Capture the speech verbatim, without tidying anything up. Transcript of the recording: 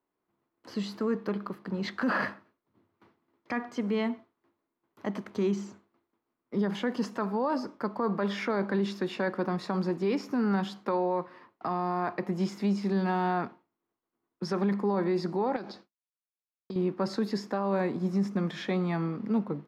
существует только в книжках. Как тебе этот кейс? Я в шоке с того, какое большое количество человек в этом всем задействовано, что э, это действительно завлекло весь город и, по сути, стало единственным решением, ну, как